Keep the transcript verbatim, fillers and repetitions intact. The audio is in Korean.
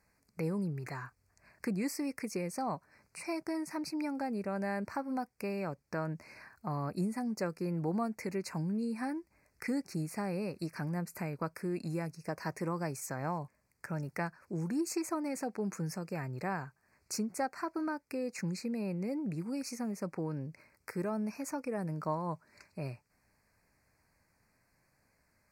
내용입니다. 그 뉴스위크지에서 최근 삼십 년간 일어난 팝음악계의 어떤 어, 인상적인 모먼트를 정리한 그 기사에 이 강남스타일과 그 이야기가 다 들어가 있어요. 그러니까 우리 시선에서 본 분석이 아니라 진짜 팝음악계의 중심에 있는 미국의 시선에서 본 그런 해석이라는 거, 예.